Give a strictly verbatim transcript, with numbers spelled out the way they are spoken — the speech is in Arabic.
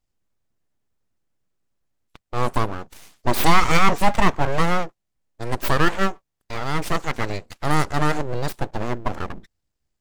اه طبعا. بس هي هي الفكرة كلها ان بصراحة، يعني انا مش هضحك عليك، انا انا واحد من الناس كنت بحب العربي.